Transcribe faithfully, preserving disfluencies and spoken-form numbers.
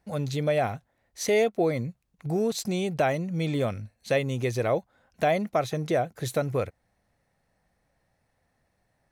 अनजिमाया से पइन्ट गु स्नि दाइन मिलियन, जायनि गेजेराव दाइन पारसेन्टआ खृष्टानफोर।